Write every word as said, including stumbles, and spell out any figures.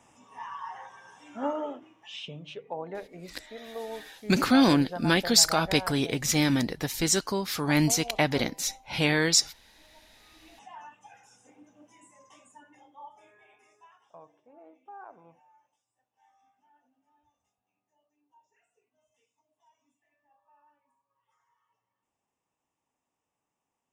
Macron microscopically examined the physical forensic evidence, hairs.